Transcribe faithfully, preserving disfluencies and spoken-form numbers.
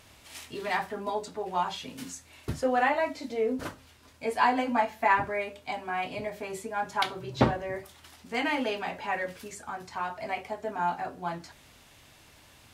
even after multiple washings. So what I like to do is I lay my fabric and my interfacing on top of each other. Then I lay my pattern piece on top and I cut them out at one time.